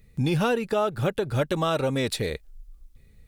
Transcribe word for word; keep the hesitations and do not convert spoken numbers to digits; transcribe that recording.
નિહારિકા ઘટ ઘટમાં રમે છે.